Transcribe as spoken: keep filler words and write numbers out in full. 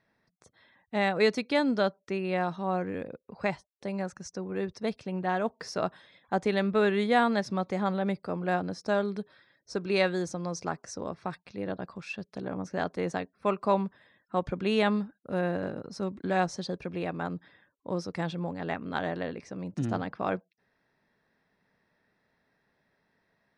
Eh, och jag tycker ändå att det har skett en ganska stor utveckling där också. Att till en början, eftersom att det handlar mycket om lönestöld, så blev vi som någon slags så facklig Röda Korset, eller vad man ska säga. Att det är så här, folk kom, har problem, eh, så löser sig problemen, och så kanske många lämnar eller liksom inte stannar mm. kvar.